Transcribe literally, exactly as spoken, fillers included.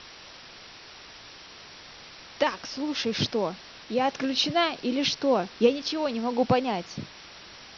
Так, слушай, что? Я отключена или что? Я ничего не могу понять.